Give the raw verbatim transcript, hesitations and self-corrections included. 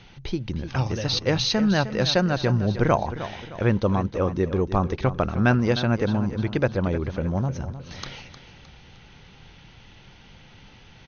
pigg nu faktiskt. Jag, jag känner att jag känner att jag mår bra. Jag vet inte om ant- och det beror på antikropparna, men jag känner att jag mår mycket bättre än vad jag gjorde för en månad sedan.